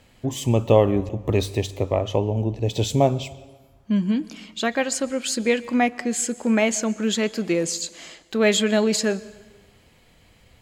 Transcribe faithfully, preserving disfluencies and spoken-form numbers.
o somatório do preço deste cabaz ao longo destas semanas. Uhum. Já agora sobre perceber como é que se começa um projeto destes. Tu és jornalista